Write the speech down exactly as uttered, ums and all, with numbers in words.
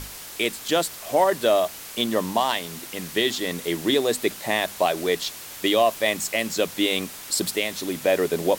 it's just hard to, in your mind, envision a realistic path by which the offense ends up being substantially better than what